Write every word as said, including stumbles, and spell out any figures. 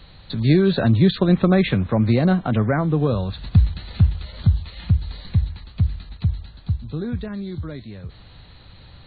Views and useful information from Vienna and around the world. Blue Danube Radio.